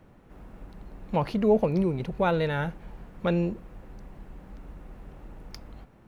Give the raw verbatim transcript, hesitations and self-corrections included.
หมอคิดดูว่าผมอยู่อย่างนี้ทุกวันเลยนะมัน